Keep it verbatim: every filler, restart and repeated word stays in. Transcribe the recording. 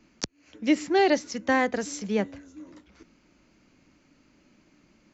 весной расцветает рассвет